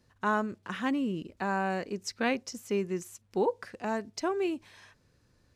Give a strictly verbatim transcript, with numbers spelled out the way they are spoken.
Um, honey, uh, it's great to see this book. Uh, tell me,